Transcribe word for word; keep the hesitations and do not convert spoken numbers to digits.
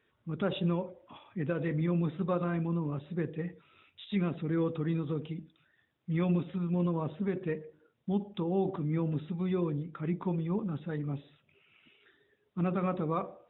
私の枝で実を結ばないものはすべて父がそれを取り除き、実を結ぶものはすべてもっと多く実を結ぶように刈り込みをなさいます。あなた方は